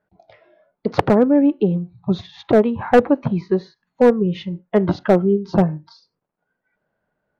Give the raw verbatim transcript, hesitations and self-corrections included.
Its primary aim was to study hypothesis formation and discovery in science.